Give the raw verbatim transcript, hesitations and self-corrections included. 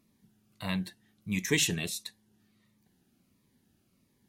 and nutritionist